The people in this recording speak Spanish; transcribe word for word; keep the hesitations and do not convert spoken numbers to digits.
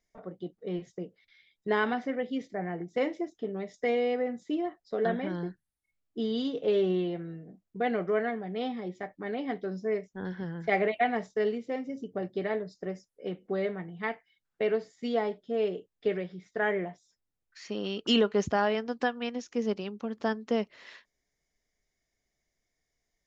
porque este, nada más se registran las licencias que no esté vencida solamente. Ajá. Y eh, bueno, Ronald maneja, Isaac maneja, entonces Ajá. se agregan las tres licencias y cualquiera de los tres eh, puede manejar, pero sí hay que, que registrarlas. Sí, y lo que estaba viendo también es que sería importante